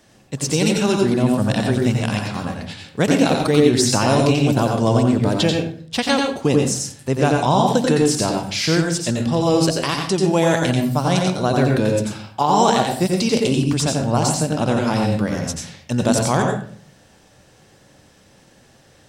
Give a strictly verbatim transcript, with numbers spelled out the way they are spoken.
It's Danny Pellegrino from Everything Iconic. Ready to upgrade your style game without blowing your budget? Check out Quince. They've got all the good stuff, shirts and polos, activewear, and fine leather goods, all at fifty to eighty percent less than other high-end brands. And the best part?